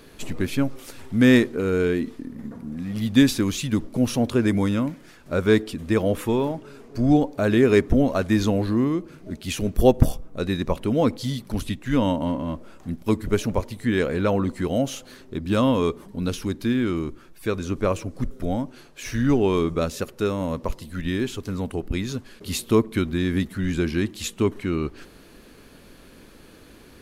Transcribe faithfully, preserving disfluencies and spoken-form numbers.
stupéfiants. Mais euh, l'idée, c'est aussi de concentrer des moyens avec des renforts pour aller répondre à des enjeux qui sont propres à des départements et qui constituent un, un, une préoccupation particulière. Et là, en l'occurrence, eh bien, euh, on a souhaité euh, faire des opérations coup de poing sur euh, bah, certains particuliers, certaines entreprises qui stockent des véhicules usagés, qui stockent... Euh,